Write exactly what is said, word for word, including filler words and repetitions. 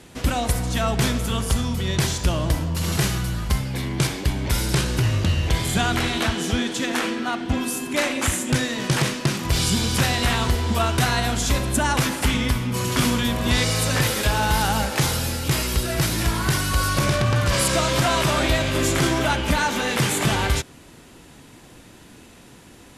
Wprost chciałbym zrozumieć to. Zamieniam życie na pustkę i sny. Złudzenia układają się w cały film, w którym nie chcę grać. Skąd obojętność, która każe